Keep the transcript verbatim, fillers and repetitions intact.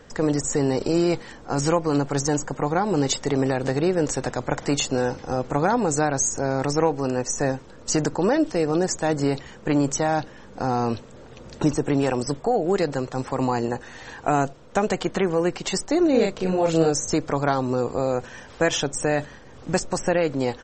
медицини. І зроблена президентська програма на чотири мільярди гривень. Це така практична програма. Зараз розроблені все, всі документи, і вони в стадії прийняття віце-прем'єром Зубко, урядом там формально. Там такі три великі частини, які можна з цієї програми. Перша – це безпосереднє